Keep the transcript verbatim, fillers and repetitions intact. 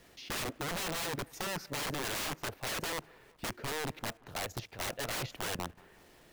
Oberseite bzw. Lage verfalten, hier können knapp dreißig Grad erreicht werden.